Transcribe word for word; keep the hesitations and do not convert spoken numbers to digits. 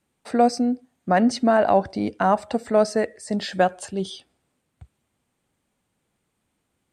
Flossen, manchmal auch die Afterflosse, sind schwärzlich.